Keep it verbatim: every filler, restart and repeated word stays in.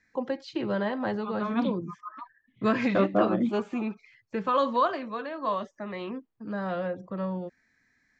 competitiva, né? Mas eu Eu gosto de também. todos. Gosto Eu de todos. também. Assim, você falou vôlei, vôlei eu gosto também. Na, quando eu